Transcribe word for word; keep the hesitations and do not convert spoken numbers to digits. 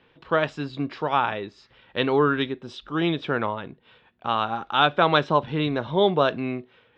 presses and tries in order to get the screen to turn on. Uh, I found myself hitting the home button